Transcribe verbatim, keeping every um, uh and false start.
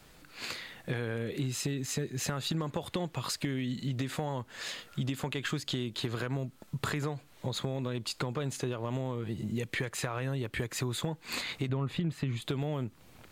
Euh, et c'est, c'est, c'est un film important parce qu'il il défend, il défend quelque chose qui est, qui est vraiment présent en ce moment dans les petites campagnes, c'est-à-dire vraiment il n'y a plus accès à rien, il n'y a plus accès aux soins. Et dans le film, c'est justement